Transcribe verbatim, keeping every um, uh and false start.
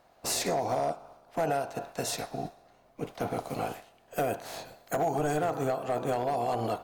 اتسعها فلا تتسعوا. Muttefekun aleyh. Evet, Ebu Hureyre radıyallahu anh